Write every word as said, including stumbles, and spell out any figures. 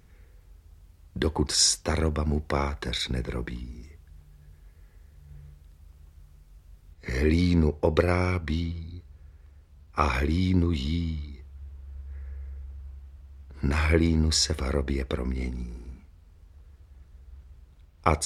dokud staroba mu páteř nedrobí. Hlínu obrábí a hlínu jí, na hlínu se v hrobě promění. A